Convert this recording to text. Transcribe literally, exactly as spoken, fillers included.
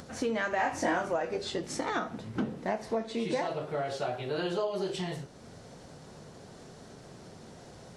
See, now that sounds like it should sound. That's what you get. Shisato Kurosaki. There's always a chance.